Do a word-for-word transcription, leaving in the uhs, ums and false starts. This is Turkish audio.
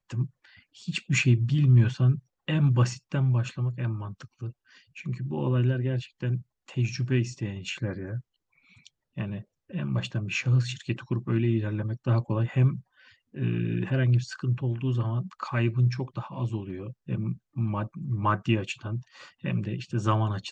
ettim. Hiçbir şey bilmiyorsan en basitten başlamak en mantıklı. Çünkü bu olaylar gerçekten tecrübe isteyen işler ya. Yani en baştan bir şahıs şirketi kurup öyle ilerlemek daha kolay. Hem e, herhangi bir sıkıntı olduğu zaman kaybın çok daha az oluyor. Hem mad- maddi açıdan hem de işte zaman açısından.